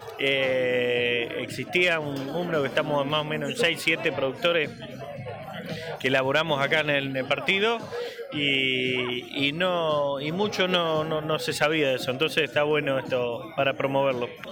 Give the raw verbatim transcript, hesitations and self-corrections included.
eh, existía un número que estamos más o menos en seis, siete productores que elaboramos acá en el, en el partido y, y no y mucho no, no, no se sabía de eso, entonces está bueno esto para promoverlo.